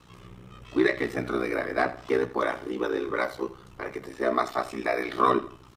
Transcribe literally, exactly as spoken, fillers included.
Cuida que el centro de gravedad quede por arriba del brazo para que te sea más fácil dar el rol.